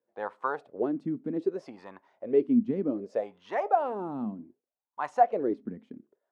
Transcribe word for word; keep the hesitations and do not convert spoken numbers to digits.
their first one two finish of the season and making J-Bone say, J-Bone! My second race prediction.